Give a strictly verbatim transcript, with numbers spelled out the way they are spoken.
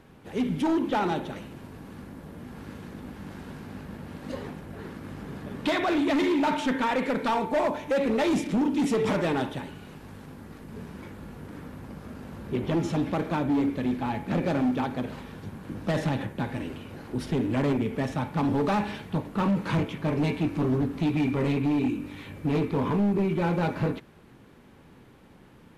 एकजुट जाना चाहिए। केवल यही लक्ष्य कार्यकर्ताओं को एक नई स्फूर्ति से भर देना चाहिए। ये जनसंपर्क का भी एक तरीका है। घर घर हम जाकर पैसा इकट्ठा करेंगे, उससे लड़ेंगे, पैसा कम होगा तो कम खर्च करने की प्रवृत्ति भी बढ़ेगी, नहीं तो हम भी ज्यादा खर्च